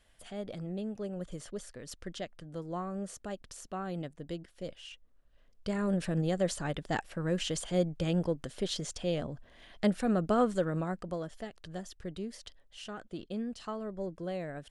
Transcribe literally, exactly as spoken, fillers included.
Its head and mingling with his whiskers projected the long, spiked spine of the big fish. Down from the other side of that ferocious head dangled the fish's tail, and from above the remarkable effect thus produced shot the intolerable glare of